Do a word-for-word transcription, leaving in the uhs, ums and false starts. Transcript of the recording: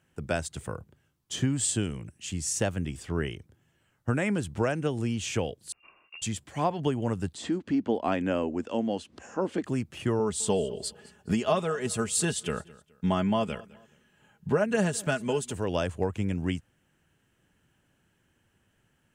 the best of her. Too soon. She's seventy-three. Her name is Brenda Lee Schultz. She's probably one of the two people I know with almost perfectly pure souls. The other is her sister, my mother. Brenda has spent most of her life working in retail.